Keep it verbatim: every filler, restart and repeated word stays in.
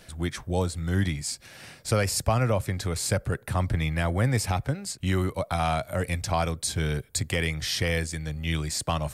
which was Moody's. So they spun it off into a separate company. Now, when this happens, you uh, are entitled to, to getting shares in the newly spun off